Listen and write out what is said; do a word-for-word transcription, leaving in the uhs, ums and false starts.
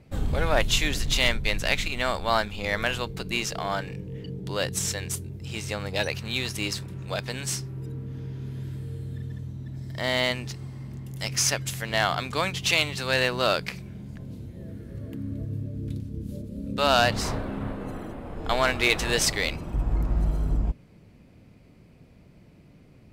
What do I choose the champions? Actually, you know what, while I'm here, I might as well put these on Blitz, since he's the only guy that can use these weapons. And, except for now, I'm going to change the way they look. But, I wanted to get to this screen.